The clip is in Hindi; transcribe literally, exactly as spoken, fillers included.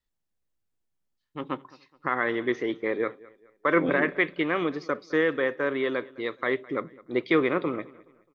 हाँ, ये भी सही कह रहे हो। पर वही। ब्रैड पिट की ना मुझे सबसे बेहतर ये लगती है फाइट क्लब, देखी होगी ना तुमने।